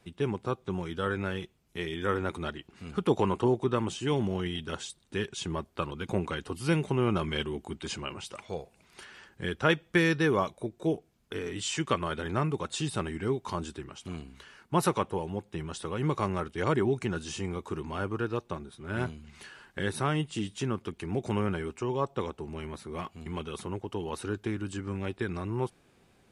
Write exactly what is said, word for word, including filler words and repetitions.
いても立ってもいられない、えー、いられなくなり、うん、ふとこのトーク魂を思い出してしまったので、今回突然このようなメールを送ってしまいました。ほう、えー、台北ではここ、えー、いっしゅうかんの間に何度か小さな揺れを感じていました。うん、まさかとは思っていましたが、今考えるとやはり大きな地震が来る前触れだったんですね。うん、えー、さんいちいちの時もこのような予兆があったかと思いますが、うん、今ではそのことを忘れている自分がいて何の